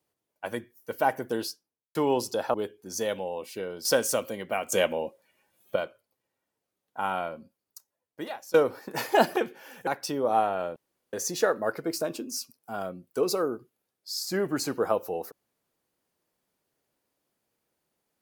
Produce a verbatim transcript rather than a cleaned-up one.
I think the fact that there's tools to help with the XAML shows says something about XAML. But um, but yeah, so back to uh, C Sharp markup extensions. Um, those are super, super helpful. For